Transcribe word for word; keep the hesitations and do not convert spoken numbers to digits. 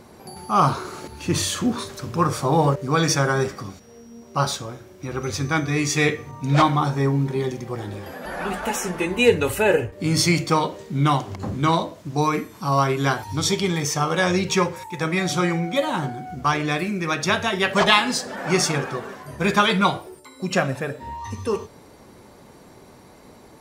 Ah, qué susto, por favor. Igual les agradezco. Paso, eh. Mi representante dice no más de un reality por año. No estás entendiendo, Fer. Insisto, no, no voy a bailar. No sé quién les habrá dicho que también soy un gran bailarín de bachata y aquadance, y es cierto. Pero esta vez no. Escúchame, Fer, esto